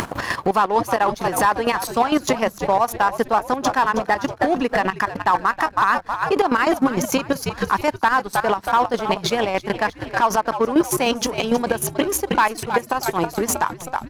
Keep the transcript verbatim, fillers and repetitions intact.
O valor será utilizado em ações de resposta à situação de calamidade pública na capital Macapá e demais municípios afetados pela falta de energia elétrica causada por um incêndio em uma das principais subestações do estado.